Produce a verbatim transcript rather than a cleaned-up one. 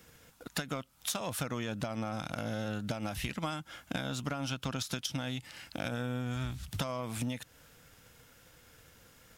tego, co oferuje dana, dana firma z branży turystycznej, to w niektórych